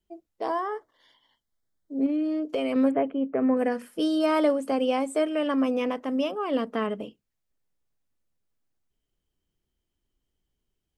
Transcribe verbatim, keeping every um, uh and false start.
Acá, mm, tenemos aquí tomografía. ¿Le gustaría hacerlo en la mañana también o en la tarde?